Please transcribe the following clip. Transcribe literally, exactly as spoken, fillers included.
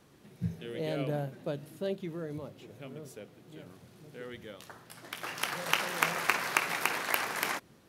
There we and, go. Uh, but thank you very much. Come accept it, General. Yeah. There we go.